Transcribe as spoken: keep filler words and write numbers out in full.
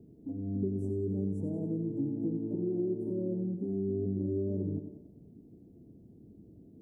Denn so mein Samen gibt und Brot von dem Herrn.